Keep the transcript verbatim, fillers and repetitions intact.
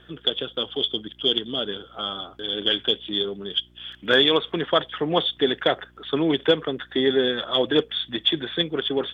că aceasta a fost o victorie mare a egalității românești. Dar el o spune foarte frumos și delicat, să nu uităm, pentru că ele au dreptul să decide singure ce vor să